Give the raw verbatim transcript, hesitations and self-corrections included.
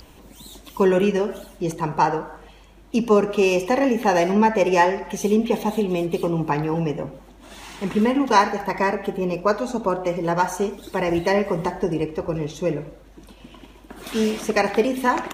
colorido y estampado, y porque está realizada en un material que se limpia fácilmente con un paño húmedo. En primer lugar, destacar que tiene cuatro soportes en la base para evitar el contacto directo con el suelo, y se caracteriza